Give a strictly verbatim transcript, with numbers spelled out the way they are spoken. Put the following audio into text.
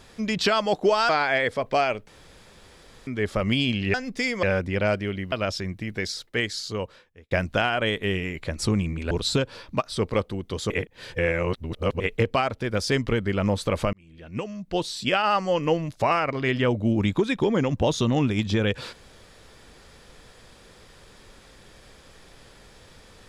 Diciamo qua, eh, fa parte de famiglie antima di Radio Libertà, la sentite spesso cantare eh, canzoni in Milans, ma soprattutto è, eh, è parte da sempre della nostra famiglia. Non possiamo non farle gli auguri, così come non posso non leggere